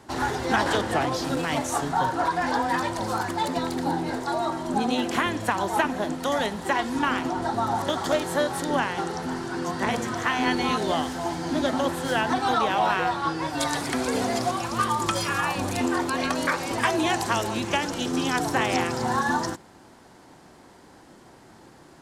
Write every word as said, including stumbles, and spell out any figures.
那就转型卖吃的。你你看早上很多人在卖，都推车出来，抬抬啊那个，那个都是啊，那个聊啊。啊，你要炒鱼干一定要晒啊。